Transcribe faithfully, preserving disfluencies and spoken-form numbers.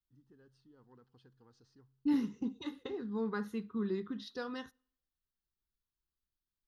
méditer là-dessus avant la prochaine conversation. Bon, bah c'est cool. Écoute, je te remercie.